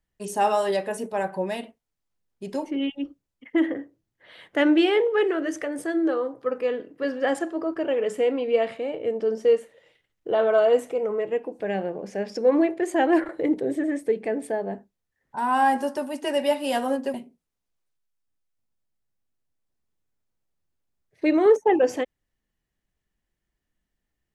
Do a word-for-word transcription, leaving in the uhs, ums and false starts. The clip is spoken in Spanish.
Y sábado ya casi para comer. ¿Y tú? Sí. También, bueno, descansando, porque el- pues hace poco que regresé de mi viaje, entonces la verdad es que no me he recuperado, o sea, estuvo muy pesado, entonces estoy cansada. Ah, entonces te fuiste de viaje y ¿a dónde te fuiste? Fuimos a Los Ángeles.